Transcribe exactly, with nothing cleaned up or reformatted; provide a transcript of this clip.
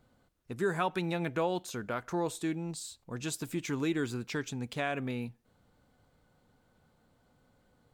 If you're helping young adults or doctoral students or just the future leaders of the church and the academy,